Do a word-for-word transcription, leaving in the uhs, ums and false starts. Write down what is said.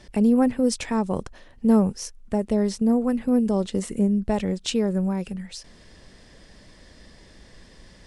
Anyone who has traveled knows that there is no one who indulges in better cheer than wagoners.